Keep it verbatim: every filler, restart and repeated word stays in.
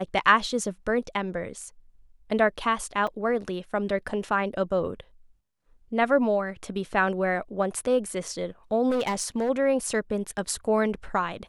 like the ashes of burnt embers, and are cast outwardly from their confined abode, never more to be found where once they existed, only as smoldering serpents of scorned pride.